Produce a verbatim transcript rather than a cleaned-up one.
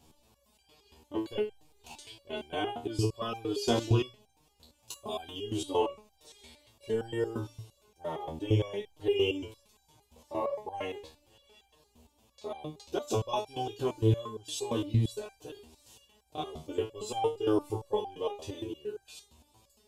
Okay, and that is the part of the assembly uh, used on Carrier, uh, Day-Night, Payne, uh, Bryant. Uh, that's about the only company I ever saw use that thing. Uh, but it was out there for probably about ten years.